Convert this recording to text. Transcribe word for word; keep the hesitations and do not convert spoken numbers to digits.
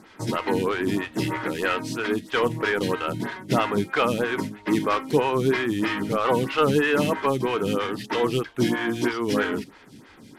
С тобой дикая цветет природа, там и кайф, и покой, и хорошая погода. Что же ты зеваешь?